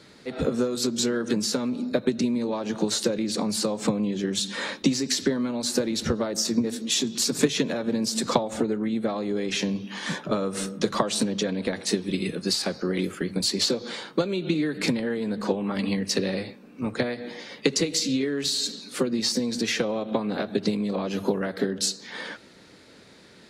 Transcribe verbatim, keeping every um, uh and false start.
of those observed in some epidemiological studies on cell phone users. These experimental studies provide sufficient evidence to call for the reevaluation of the carcinogenic activity of this type of radio frequency. So let me be your canary in the coal mine here today, okay? It takes years for these things to show up on the epidemiological records.